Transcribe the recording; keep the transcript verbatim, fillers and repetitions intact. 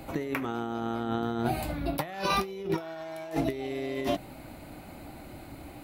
Fatima. Happy birthday.